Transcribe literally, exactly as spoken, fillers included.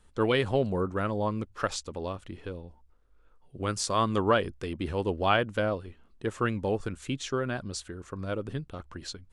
Their way homeward ran along the crest of a lofty hill, whence on the right they beheld a wide valley, differing both in feature and atmosphere from that of the Hintock precinct.